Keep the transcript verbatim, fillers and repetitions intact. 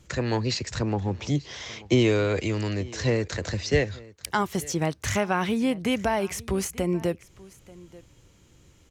extrêmement riche, extrêmement rempli et, euh, et on en est très très très fiers. Un festival très varié, débats, expos, stand-up.